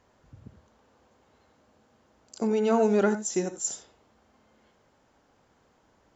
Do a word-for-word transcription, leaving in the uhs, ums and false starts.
у меня умер отец